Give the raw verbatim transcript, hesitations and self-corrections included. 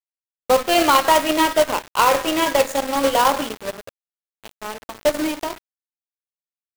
ભક્તોએ માતાજીના તથા આરતીના દર્શનનો લાભ લીધો હતો. મહેતા